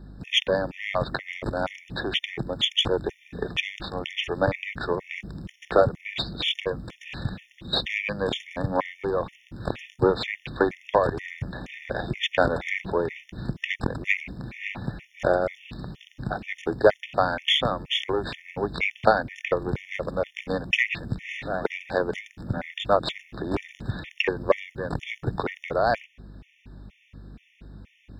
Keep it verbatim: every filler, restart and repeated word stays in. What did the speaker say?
Damn, I was coming out two statements said that if Muslims remain neutral, try to pass the stem. In this thing, we'll, we'll free the party. Uh, he's trying to halfway. Uh, I think we've got to find some solution. We can't find it because we don't have enough communication. Right. We have it. Uh, it's not for you to get involved in the quick, but I